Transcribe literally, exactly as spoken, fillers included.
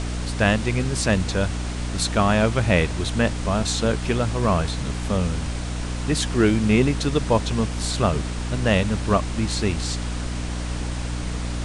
Standing in the centre, the sky overhead was met by a circular horizon of foam. This grew nearly to the bottom of the slope and then abruptly ceased.